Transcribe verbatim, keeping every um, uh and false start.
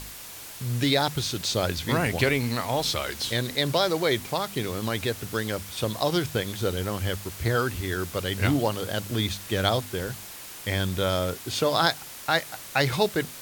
the opposite side's viewpoint. Right, getting all sides. And and by the way, talking to him, I get to bring up some other things that I don't have prepared here, but I do yeah. want to at least get out there. And uh, so I, I I hope it